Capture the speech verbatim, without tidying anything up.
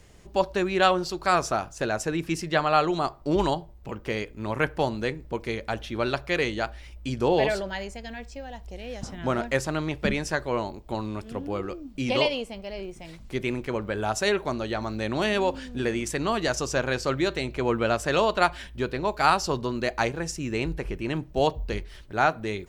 poste virado en su casa, se le hace difícil llamar a Luma, uno, porque no responden, porque archivan las querellas, y dos... Pero Luma dice que no archiva las querellas, senador. Bueno, esa no es mi experiencia con, con nuestro mm. pueblo. Y ¿Qué do, le dicen? ¿Qué le dicen? Que tienen que volverla a hacer cuando llaman de nuevo, mm. le dicen, no, ya eso se resolvió, tienen que volver a hacer otra. Yo tengo casos donde hay residentes que tienen postes, ¿verdad?, de